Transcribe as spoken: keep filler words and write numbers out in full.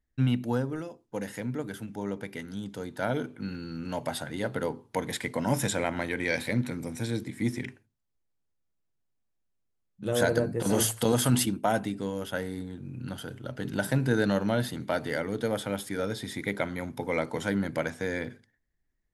Mi pueblo, por ejemplo, que es un pueblo pequeñito y tal, mm, no pasaría, pero porque es que conoces a la mayoría de gente, entonces es difícil. La O sea, te- verdad que sí. todos, todos son simpáticos, hay, no sé, la, pe- la gente de normal es simpática. Luego te vas a las ciudades y sí que cambia un poco la cosa y me parece